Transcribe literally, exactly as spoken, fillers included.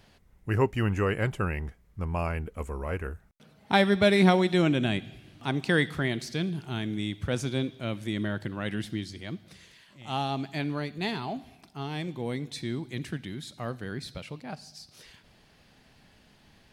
We hope you enjoy entering the mind of a writer. Hi, everybody. How are we doing tonight? I'm Kerry Cranston. I'm the president of the American Writers Museum. Um, and right now, I'm going to introduce our very special guests.